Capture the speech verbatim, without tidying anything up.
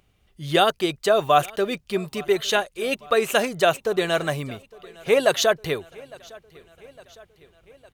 या केकच्या वास्तविक किंमतीपेक्षा एक पैसाही जास्त देणार नाही मी! हे लक्षात ठेव!